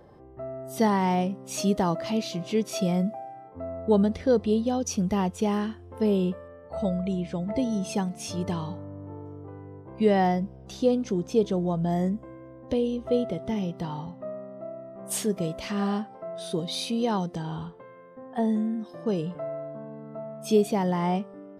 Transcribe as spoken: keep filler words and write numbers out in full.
在祈祷开始之前，我们特别邀请大家为孔丽蓉的意向祈祷，愿天主借着我们卑微的代祷，赐给他所需要的恩惠。接下来